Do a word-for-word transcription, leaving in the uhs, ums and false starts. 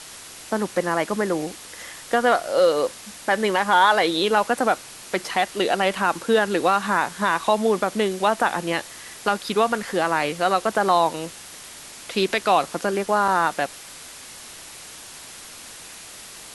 สรุปเป็นอะไรก็ไม่รู้ก็จะแบบเออแป๊บหนึ่งนะคะอะไรอย่างนี้เราก็จะแบบไปแชทหรืออะไรถามเพื่อนหรือว่าหาหาข้อมูลแป๊บหนึ่งว่าจากอันเนี้ยเราคิดว่ามันคืออะไรแล้วเราก็จะลองทรีไปก่อนเขาจะเรียกว่าแบบ